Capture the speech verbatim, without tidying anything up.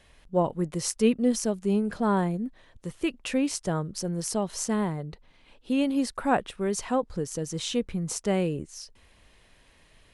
What with the steepness of the incline, the thick tree stumps and the soft sand, he and his crutch were as helpless as a ship in stays.